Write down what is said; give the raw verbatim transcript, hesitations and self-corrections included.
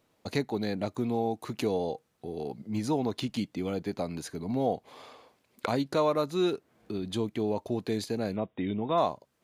結構ね、酪農苦境、未曾有の危機って言われてたんですけども、相変わらず状況は好転してないなっていうのが